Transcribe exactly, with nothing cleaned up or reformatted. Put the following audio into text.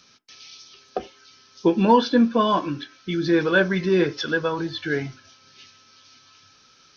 But most important, he was able every day to live out his dream.